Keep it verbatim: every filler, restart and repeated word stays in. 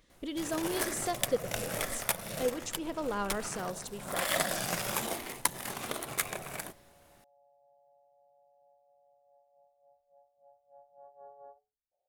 but it is only a deceptive appearance, by which we have allowed ourselves to be frightened.